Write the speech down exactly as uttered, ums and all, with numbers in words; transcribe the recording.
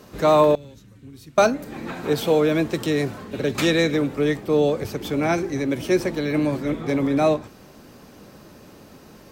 mercado municipal. Eso obviamente que requiere de un proyecto excepcional y de emergencia que le hemos denominado